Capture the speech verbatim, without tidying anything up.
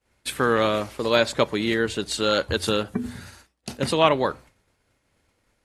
for uh, for the last couple of years. It's uh, it's a it's a lot of work.